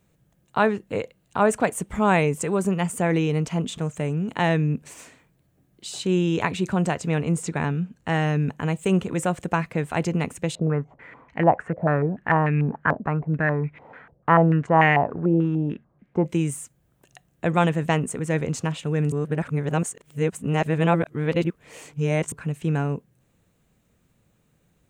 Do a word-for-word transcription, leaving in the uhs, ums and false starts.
I was it, I was quite surprised. It wasn't necessarily an intentional thing. Um, she actually contacted me on Instagram, um, and I think it was off the back of, I did an exhibition with Alexico um, at Bank and Bow, and uh, we did these a run of events. It was over International Women's World. There was never been a really kind of female